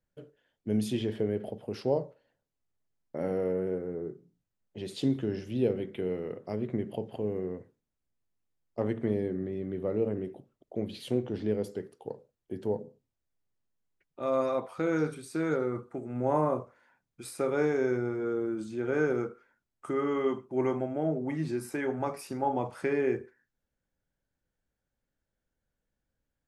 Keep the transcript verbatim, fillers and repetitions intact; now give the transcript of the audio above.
même si j'ai fait mes propres choix, euh, j'estime que je vis avec, euh, avec mes propres, avec mes, mes, mes valeurs et mes co- convictions, que je les respecte, quoi. Et toi? Euh, après, tu sais, euh, pour moi, je serais, euh, je dirais euh, que pour le moment, oui, j'essaie au maximum. Après,